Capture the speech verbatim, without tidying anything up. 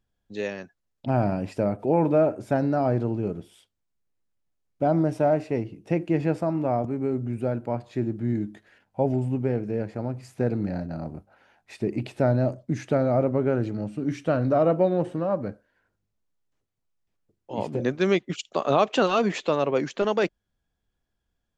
Yani. Ha işte bak orada seninle ayrılıyoruz. Ben mesela şey tek yaşasam da abi böyle güzel bahçeli büyük havuzlu bir evde yaşamak isterim yani abi. İşte iki tane üç tane araba garajım olsun. Üç tane de arabam olsun abi. Abi İşte ne demek üç tane? Ne yapacaksın abi üç tane araba? Üç tane araba